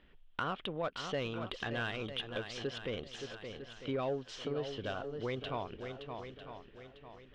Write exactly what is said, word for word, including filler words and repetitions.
After what seemed an age of suspense, the old solicitor went on.